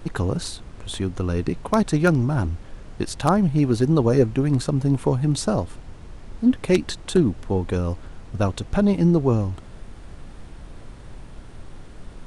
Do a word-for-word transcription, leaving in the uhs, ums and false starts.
"Nicholas," pursued the lady, "quite a young man. It's time he was in the way of doing something for himself. And Kate too, poor girl, without a penny in the world."